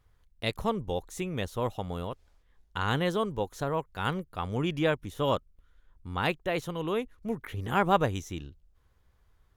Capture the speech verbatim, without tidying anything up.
এখন বক্সিং মেচৰ সময়ত আন এজন বক্সাৰৰ কাণ কামুৰি দিয়াৰ পিছত মাইক টাইছনলৈ মোৰ ঘৃণাৰ ভাৱ আহিছিল।